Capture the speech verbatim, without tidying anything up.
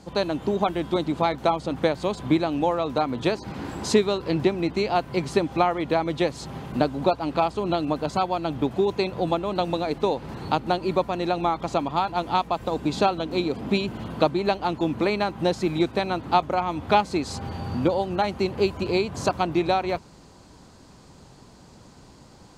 ng two hundred twenty-five thousand pesos bilang moral damages, civil indemnity at exemplary damages. Nagugat ang kaso ng mag-asawa ng dukutin umano ng mga ito at ng iba pa nilang mga kasamahan ang apat na opisyal ng A F P, kabilang ang complainant na si Lieutenant Abraham Casis noong nineteen eighty-eight sa Candelaria.